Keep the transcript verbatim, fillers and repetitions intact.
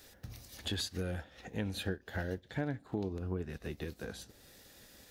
just the insert card. Kind of cool the way that they did this.